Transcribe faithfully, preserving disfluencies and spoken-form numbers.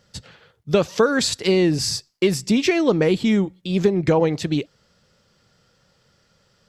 The first is, is D J LeMahieu even going to be